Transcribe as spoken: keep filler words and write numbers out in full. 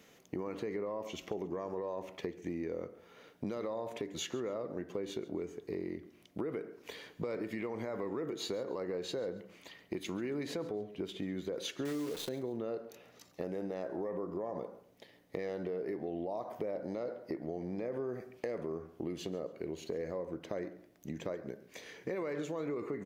You want to take it off, just pull the grommet off, take the uh, nut off, take the screw out, and replace it with a rivet. But if you don't have a rivet set, like I said, it's really simple just to use that screw, a single nut, and then that rubber grommet. And uh, it will lock that nut. It will never, ever loosen up. It'll stay however tight you tighten it. Anyway, I just want to do a quick